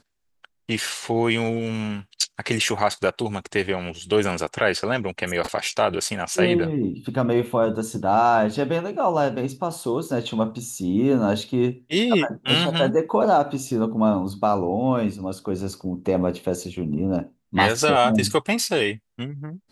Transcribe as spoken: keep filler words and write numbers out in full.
E foi um aquele churrasco da turma que teve há uns dois anos atrás, você lembra? Um que é meio afastado assim na saída? E fica meio fora da cidade. É bem legal lá, é bem espaçoso, né? Tinha uma piscina, acho que E deixa eu até uhum, decorar a piscina com uma- uns balões, umas coisas com tema de festa junina, maçã. exato, isso que eu pensei. Uhum.